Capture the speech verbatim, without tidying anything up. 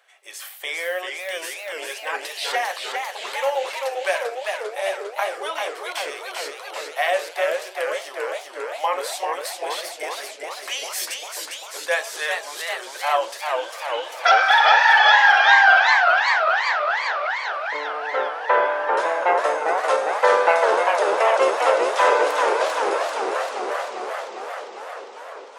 is fairly decent. I mean, it's not just shabby. We can all we can better, better. And I really appreciate it. As does Montessori Swish is a beast. With that said, Rooster is out, out, out, out.